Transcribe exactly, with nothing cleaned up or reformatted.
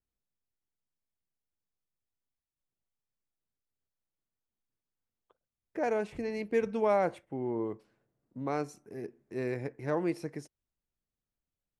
Cara, eu acho que nem nem perdoar, tipo, mas é, é, realmente essa questão.